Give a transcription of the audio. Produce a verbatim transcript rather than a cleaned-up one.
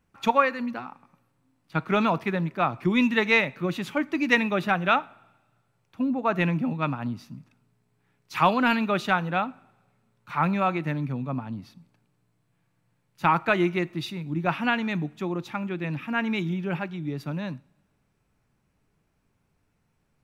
적어야 됩니다. 자, 그러면 어떻게 됩니까? 교인들에게 그것이 설득이 되는 것이 아니라 통보가 되는 경우가 많이 있습니다. 자원하는 것이 아니라 강요하게 되는 경우가 많이 있습니다. 자, 아까 얘기했듯이 우리가 하나님의 목적으로 창조된 하나님의 일을 하기 위해서는